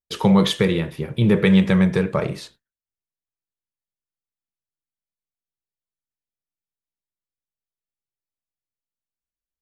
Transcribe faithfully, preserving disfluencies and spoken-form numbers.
como experiencia, independientemente del país.